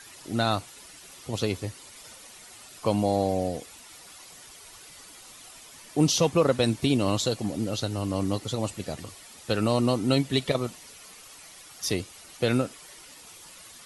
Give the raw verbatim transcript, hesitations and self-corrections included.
una, ¿cómo se dice? Como un soplo repentino, no sé cómo, no sé, no, no, no sé cómo explicarlo, pero no, no, no implica, sí, pero no,